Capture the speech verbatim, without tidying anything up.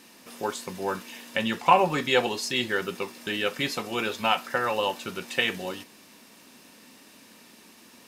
force the board. And you'll probably be able to see here that the, the piece of wood is not parallel to the table.